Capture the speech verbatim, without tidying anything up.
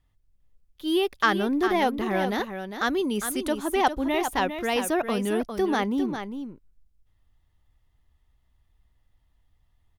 কি এক আনন্দদায়ক ধাৰণা! আমি নিশ্চিতভাৱে আপোনাৰ ছাৰপ্ৰাইজৰ অনুৰোধটো মানিম।